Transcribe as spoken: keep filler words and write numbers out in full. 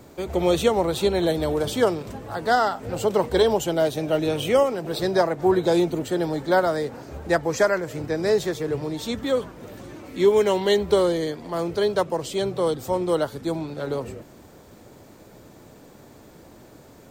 Como decíamos recién en la inauguración, acá nosotros creemos en la descentralización. El presidente de la República dio instrucciones muy claras de, de apoyar a las intendencias y a los municipios, y hubo un aumento de más de un treinta por ciento del fondo de la gestión de los